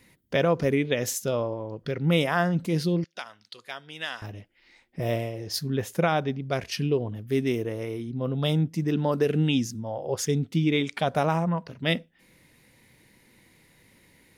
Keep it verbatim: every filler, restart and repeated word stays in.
però per il resto, per me anche soltanto camminare eh, sulle strade di Barcellona e vedere i monumenti del modernismo o sentire il catalano, per me